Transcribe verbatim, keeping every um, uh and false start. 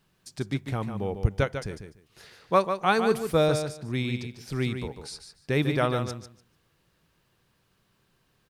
to become more productive? Well, I would first read three books. David Allen's